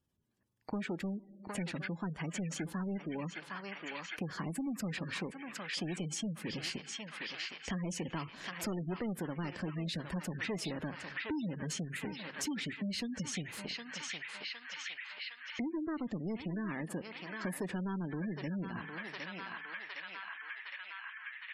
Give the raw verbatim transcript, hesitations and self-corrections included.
郭树忠在手术换台间隙发微博，给孩子们做手术是一件幸福的事。他还写道，做了一辈子的外科医生，他总是觉得病人的幸福就是医生的幸福。名人爸爸董月平的儿子和四川妈妈罗颖的女儿